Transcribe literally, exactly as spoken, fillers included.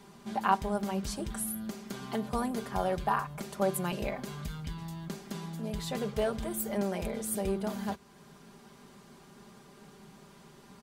the apple of my cheeks, and pulling the color back towards my ear. Make sure to build this in layers so you don't have